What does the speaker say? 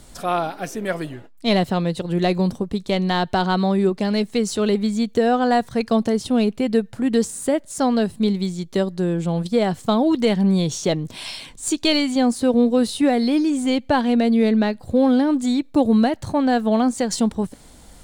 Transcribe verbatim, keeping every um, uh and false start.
sera assez merveilleux. Et la fermeture du lagon tropical n'a apparemment eu aucun effet sur les visiteurs. La fréquentation était de plus de sept cent neuf mille visiteurs de janvier à fin août dernier. Six Calaisiens seront reçus à l'Élysée par Emmanuel Macron lundi pour mettre en avant l'insertion professionnelle.